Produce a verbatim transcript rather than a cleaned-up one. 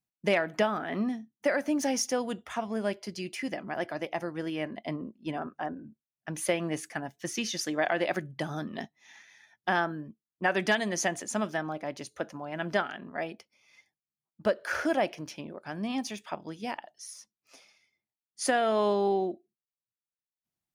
they are done, there are things I still would probably like to do to them, right? Like, are they ever really in, and, you know, I'm, I'm saying this kind of facetiously, right? Are they ever done? Um, now they're done in the sense that some of them, like, I just put them away and I'm done, right? But could I continue to work on them? The answer is probably yes. So